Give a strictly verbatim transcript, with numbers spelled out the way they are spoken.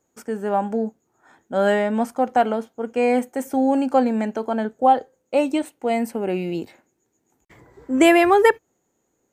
bosques de bambú. No debemos cortarlos porque este es su único alimento con el cual ellos pueden sobrevivir. Debemos de